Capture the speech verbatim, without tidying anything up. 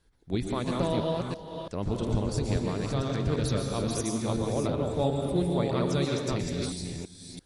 會快得多。特朗普總統星期日晚間喺推特上暗示有可能放寬為壓制疫情。